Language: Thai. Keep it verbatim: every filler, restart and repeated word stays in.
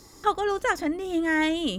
เขาก็รู้จักฉันดีไง